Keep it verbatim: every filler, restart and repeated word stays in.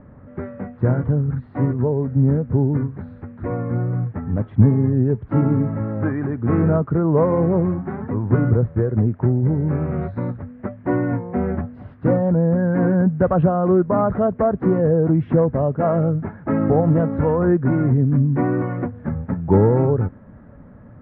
Театр сегодня пуст, ночные птицы легли на крыло, выбрав верный курс. Стены, да, пожалуй, бархат портьер еще пока помнят свой грим. Город